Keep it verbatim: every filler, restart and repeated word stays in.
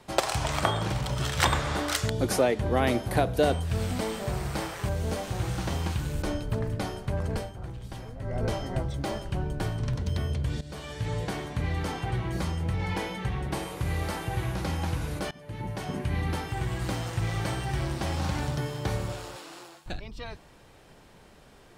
Looks like Ryan cupped up. I got it. I got some more. Inches.